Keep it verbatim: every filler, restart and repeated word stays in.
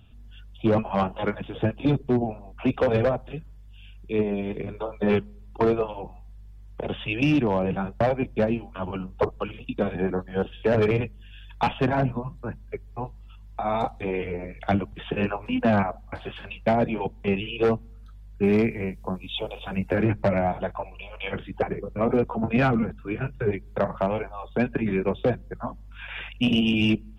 si vamos a avanzar en ese sentido. Tuvo un rico debate eh, en donde puedo percibir o adelantar de que hay una voluntad política desde la universidad de hacer algo respecto a, eh, a lo que se denomina pase sanitario o pedido de eh, condiciones sanitarias para la comunidad universitaria. Cuando hablo de comunidad, hablo de estudiantes, de trabajadores no docentes y de docentes, ¿no? Y